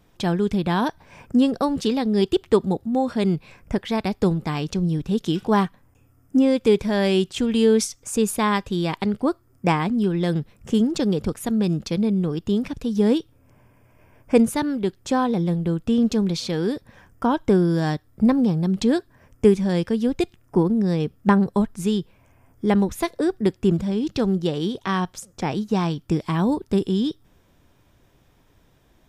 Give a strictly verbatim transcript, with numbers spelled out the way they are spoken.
trào lưu thời đó, nhưng ông chỉ là người tiếp tục một mô hình thật ra đã tồn tại trong nhiều thế kỷ qua. Như từ thời Julius Caesar thì Anh quốc đã nhiều lần khiến cho nghệ thuật xăm mình trở nên nổi tiếng khắp thế giới. Hình xăm được cho là lần đầu tiên trong lịch sử, có từ năm nghìn năm trước, từ thời có dấu tích của người Bang Ozzi, là một xác ướp được tìm thấy trong dãy Alps trải dài từ Áo tới Ý.